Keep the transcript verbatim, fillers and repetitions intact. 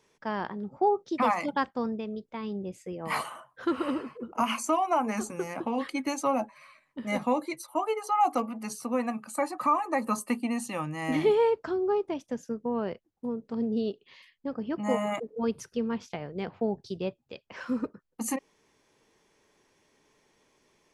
か、あの、ほうきではい。空飛んでみたいんですよ。あ、そうなんですね。ほうきで空、ね、ほうき、ほうきで空飛ぶってすごい、なんか最初考えた人素敵ですよねね。え、考えた人すごい。本当に。なんかよくね、思いつきましたよね。ほうきでって。